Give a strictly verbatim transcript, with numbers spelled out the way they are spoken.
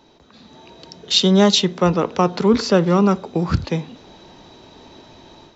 щенячий патруль совенок ух ты